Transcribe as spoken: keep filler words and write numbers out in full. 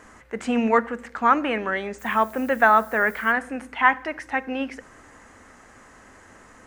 The team worked with the Colombian Marines to help them develop their reconnaissance tactics, techniques,